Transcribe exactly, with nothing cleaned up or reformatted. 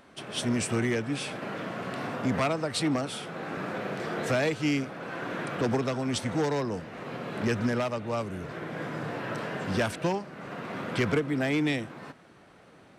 στην ιστορία της. Η παράταξή μας θα έχει τον πρωταγωνιστικό ρόλο για την Ελλάδα του αύριο. Γι' αυτό και πρέπει να είναι